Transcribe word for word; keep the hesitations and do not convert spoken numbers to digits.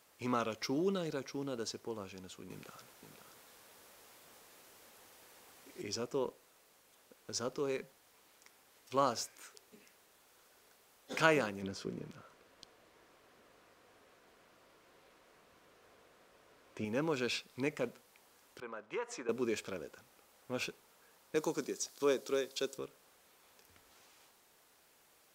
ima računa i računa da se polaže na sudnjem danu. I zato, zato je vlast kajanje na sudnjem danu. Ti ne možeš nekad prema djeci da budeš pravedan. Imaš nekoliko djece, tvoje, troje, četvoro.